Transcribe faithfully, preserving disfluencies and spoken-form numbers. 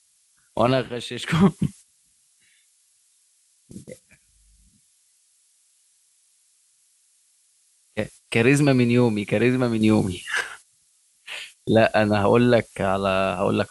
وانا اغششكم. ك- كاريزما من يومي، كاريزما من يومي. لا انا هقول لك على هقول لك